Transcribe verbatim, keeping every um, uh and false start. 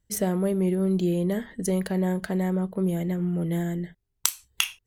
Bisaamu emirundi ena zenkanankana amakumi ana mu munaana.